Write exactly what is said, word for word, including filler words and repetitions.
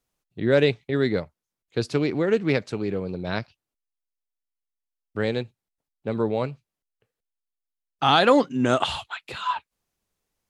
You ready? Here we go. Because Toledo, where did we have Toledo in the M A C? Brandon, number one? I don't know. Oh, my God.